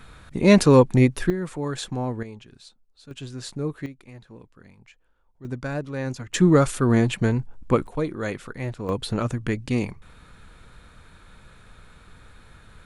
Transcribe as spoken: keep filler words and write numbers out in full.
The antelope need three or four small ranges, such as the Snow Creek Antelope Range, where the badlands are too rough for ranchmen, but quite right for antelopes and other big game.